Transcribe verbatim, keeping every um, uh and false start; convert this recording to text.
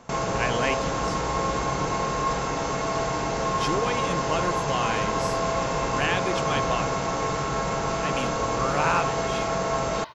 I like it. Joy and butterflies ravage my body. I mean, ravage.